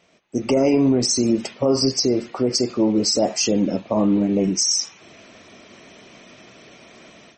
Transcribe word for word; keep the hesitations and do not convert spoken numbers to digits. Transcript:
The game received positive critical reception upon release.